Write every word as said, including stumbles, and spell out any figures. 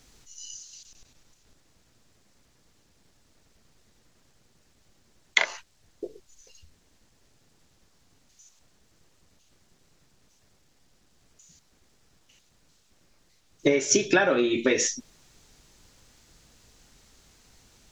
Eh, sí, claro, y pues